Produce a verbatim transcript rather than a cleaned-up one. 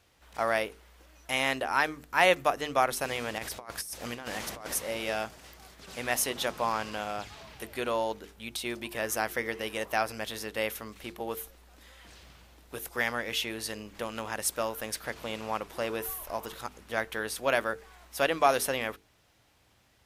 All right, and I'm I have bought, then bought or sending him an Xbox. I mean, not an Xbox, a uh, a message up on uh, the good old YouTube, because I figured they get a thousand messages a day from people with with grammar issues and don't know how to spell things correctly and want to play with all the directors, whatever. So I didn't bother sending him